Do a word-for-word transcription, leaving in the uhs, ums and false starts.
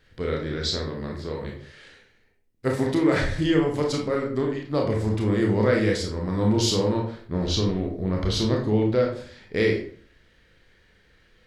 per dire Alessandro Manzoni. Per fortuna io non faccio parte, no per fortuna io vorrei esserlo, ma non lo sono, non sono una persona colta, e